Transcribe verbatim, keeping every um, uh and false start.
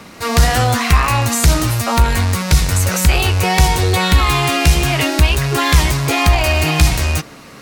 We'll have some fun, so say goodnight and make my day.